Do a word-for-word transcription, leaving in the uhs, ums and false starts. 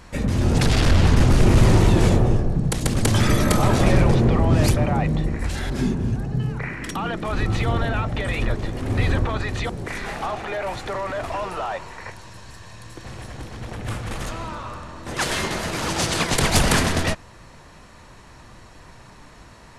Aufklärungsdrohne bereit. Alle Positionen abgeriegelt. Diese Position... Aufklärungsdrohne online.